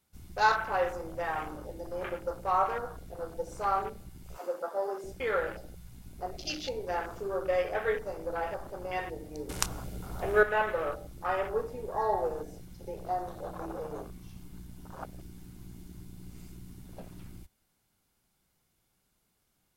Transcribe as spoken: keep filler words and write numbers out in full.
baptizing them in the name of the Father, and of the Son, and of the Holy Spirit, and teaching them to obey everything that I have commanded you. And remember, I am with you always to the end of the age.